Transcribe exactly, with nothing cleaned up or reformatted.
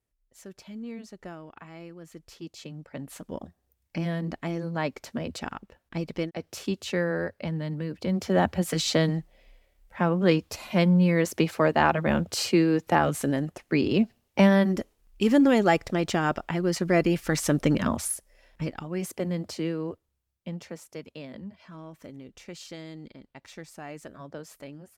So ten years ago, I was a teaching principal and I liked my job. I'd been a teacher and then moved into that position probably ten years before that, around two thousand three. And even though I liked my job, I was ready for something else. I'd always been into interested in health and nutrition and exercise and all those things.